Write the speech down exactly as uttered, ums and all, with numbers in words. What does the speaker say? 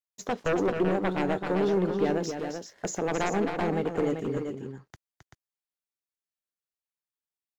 Aquesta fou la primera vegada que unes Olimpíades es celebraven a l'Amèrica Llatina.